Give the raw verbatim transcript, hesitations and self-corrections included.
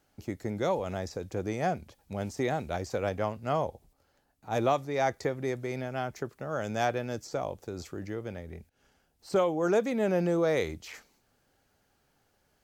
You can go. And I said, to the end. When's the end? I said, I don't know. I love the activity of being an entrepreneur, and that in itself is rejuvenating. So we're living in a new age.